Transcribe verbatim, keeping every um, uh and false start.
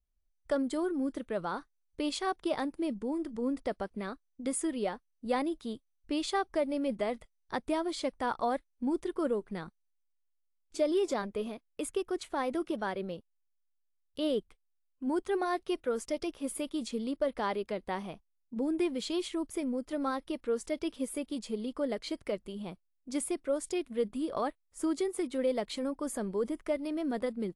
कमजोर मूत्र प्रवाह, पेशाब के अंत में बूंद बूंद टपकना, डिसूरिया यानी कि पेशाब करने में दर्द, अत्यावश्यकता और मूत्र को रोकना। चलिए जानते हैं इसके कुछ फायदों के बारे में। एक, मूत्रमार्ग के प्रोस्टेटिक हिस्से की झिल्ली पर कार्य करता है। बूंदें विशेष रूप से मूत्रमार्ग के प्रोस्टेटिक हिस्से की झिल्ली को लक्षित करती हैं, जिससे प्रोस्टेट वृद्धि और सूजन से जुड़े लक्षणों को संबोधित करने में मदद मिलती है।